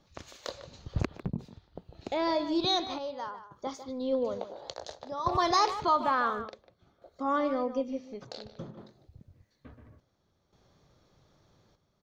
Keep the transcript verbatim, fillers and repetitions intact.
Uh, you didn't pay that. That's the new one. No, my legs fell down. Fine, I'll give you fifty.